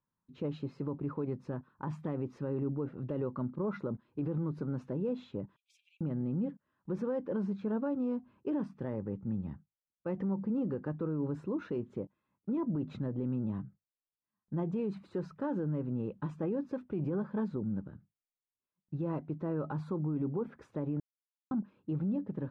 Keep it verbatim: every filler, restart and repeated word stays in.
чаще всего приходится оставить свою любовь в далеком прошлом и вернуться в настоящее, в современный мир, вызывает разочарование и расстраивает меня. Поэтому книга, которую вы слушаете, необычна для меня. Надеюсь, все сказанное в ней остается в пределах разумного. Я питаю особую любовь к старинным и в некоторых